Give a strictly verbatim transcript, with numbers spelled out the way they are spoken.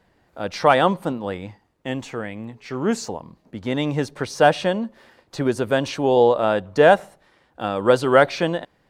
uh, triumphantly entering Jerusalem, beginning his procession to his eventual uh, death, uh, resurrection,